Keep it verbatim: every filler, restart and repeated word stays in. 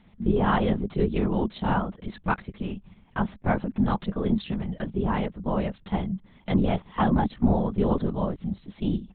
The eye of a two-year-old child is practically as perfect an optical instrument as the eye of a boy of ten, and yet how much more the older boy seems to see.